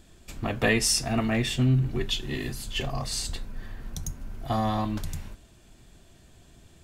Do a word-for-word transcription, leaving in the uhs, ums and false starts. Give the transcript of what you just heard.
my base animation, which is just um,